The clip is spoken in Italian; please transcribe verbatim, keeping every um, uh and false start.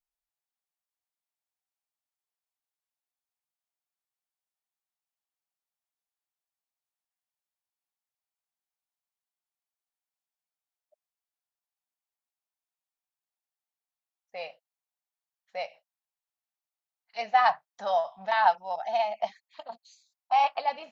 Sì, sì. Esatto, bravo. È, è la dis-